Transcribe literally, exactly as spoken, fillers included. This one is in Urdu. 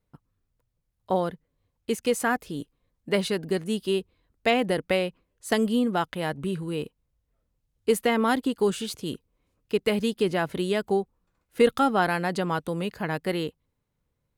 اور اس کے ساتھ ہی دہشت گردی کے پے در پے سنگین واقعات بھی ہوئے استعمار کی کوشش تھی کہ تحریک جعفریہ کو فرقہ وارانہ جماعتوں میں کھڑا کرے۔